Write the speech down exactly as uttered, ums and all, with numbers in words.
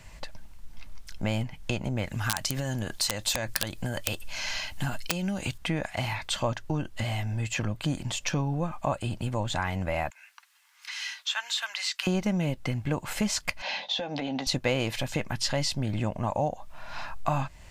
Men indimellem har de været nødt til at tørre grinet af, når endnu et dyr er trådt ud af mytologiens tåger og ind i vores egen verden. Sådan som det skete med den blå fisk, som vendte tilbage efter femogtres millioner år, og